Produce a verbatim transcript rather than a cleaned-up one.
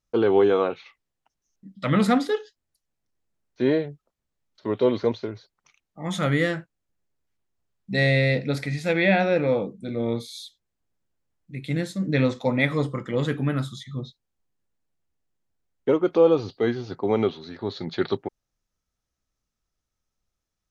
le voy a dar. ¿También los hamsters? Sí, sobre todo los hamsters. No sabía. De los que sí sabía de, lo, de los... ¿De quiénes son? De los conejos, porque luego se comen a sus hijos. Creo que todas las especies se comen a sus hijos en cierto punto.